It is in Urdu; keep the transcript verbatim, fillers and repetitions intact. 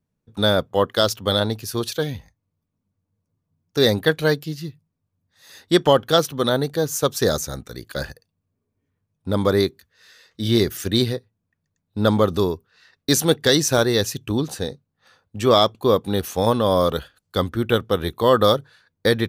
اپنا پوڈکاسٹ بنانے کی سوچ رہے ہیں تو اینکر ٹرائی کیجیے۔ یہ پوڈکاسٹ بنانے کا سب سے آسان طریقہ ہے۔ نمبر ایک، یہ فری ہے۔ نمبر دو، اس میں کئی سارے ایسے ٹولز ہیں جو آپ کو اپنے فون اور کمپیوٹر پر ریکارڈ اور ایڈٹ